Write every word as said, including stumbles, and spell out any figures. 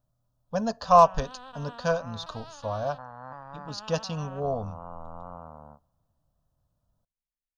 When the carpet and the curtains caught fire, it was getting warm.